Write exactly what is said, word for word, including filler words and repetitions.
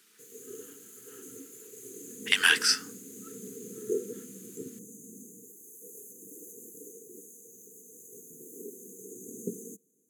Et Max?